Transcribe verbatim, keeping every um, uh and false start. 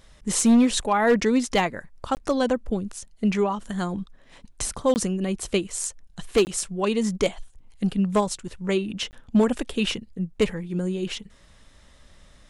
The senior squire drew his dagger, cut the leather points, and drew off the helm, disclosing the knight's face, a face white as death, and convulsed with rage, mortification, and bitter humiliation.